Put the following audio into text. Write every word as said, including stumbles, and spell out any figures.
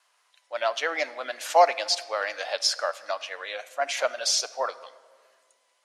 When Algerian women fought against wearing the headscarf in Algeria, French feminists supported them.